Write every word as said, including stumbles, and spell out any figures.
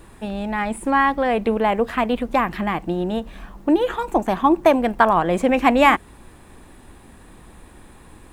นี่น่าสมากเลยดูแลลูกค้าดีทุกอย่างขนาดนี้นี่วันนี้ห้องสงสัยห้องเต็มกันตลอดเลยใช่ไหมคะเนี่ย